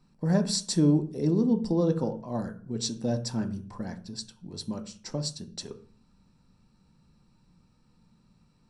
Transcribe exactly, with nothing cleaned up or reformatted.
perhaps too a little political art, which at that time he practiced, was much trusted to.